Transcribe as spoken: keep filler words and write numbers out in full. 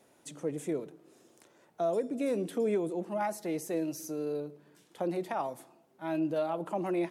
security field. Uh, we began to use OpenResty since uh, twenty twelve, and uh, our company